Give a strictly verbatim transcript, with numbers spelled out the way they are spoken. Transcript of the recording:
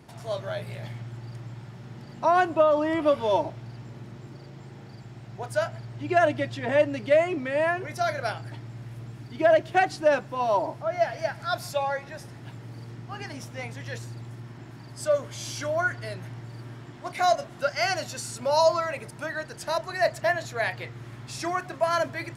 club right here. Unbelievable. What's up? You gotta get your head in the game, man. What are you talking about? You gotta catch that ball. Oh yeah, yeah, I'm sorry. Just look at these things. They're just so short, and look how the, the end is just smaller and it gets bigger at the top. Look at that tennis racket. Short at the bottom, big at the